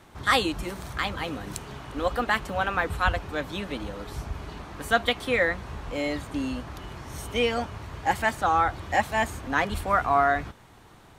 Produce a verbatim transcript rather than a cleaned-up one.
Hi YouTube, I'm Ayman, and welcome back to one of my product review videos. The subject here is the Stihl F S R F S ninety-four R